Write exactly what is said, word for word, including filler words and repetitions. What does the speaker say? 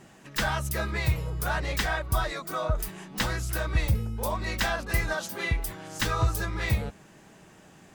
Красками проникай в мою кровь, мыслями помни каждый наш миг, слезами.